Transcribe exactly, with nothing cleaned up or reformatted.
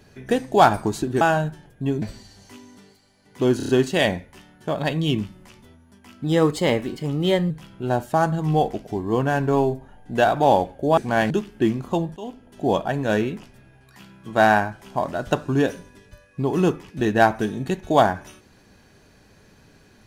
Kết quả của sự việc là những đối giới trẻ, các bạn hãy nhìn. Nhiều trẻ vị thành niên là fan hâm mộ của Ronaldo đã bỏ qua này đức tính không tốt của anh ấy và họ đã tập luyện, nỗ lực để đạt được những kết quả.